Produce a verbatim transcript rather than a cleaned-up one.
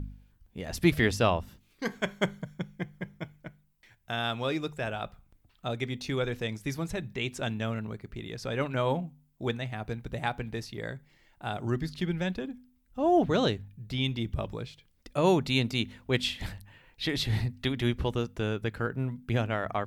Yeah, speak for yourself. um, while you look that up, I'll give you two other things. These ones had dates unknown on Wikipedia, so I don't know when they happened, but they happened this year. Uh, Rubik's Cube invented. Oh, really? D and D published. Oh, D and D, which... should, should, do, do we pull the, the, the curtain beyond our, our